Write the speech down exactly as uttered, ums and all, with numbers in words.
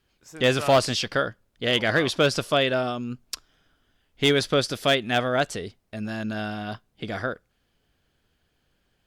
Since, he hasn't uh, fought since Shakur. Yeah, he got hurt. He was supposed to fight. Um, he was supposed to fight Navarrete, and then uh, he got hurt.